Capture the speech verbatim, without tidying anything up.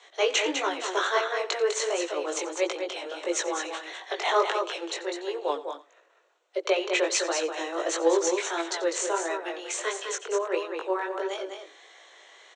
Later in life, the high road to his favour was in ridding him of his wife and helping him to a new one. A dangerous way, though, as Wolsey found to his sorrow when he sang his glory in poor Anne Boleyn.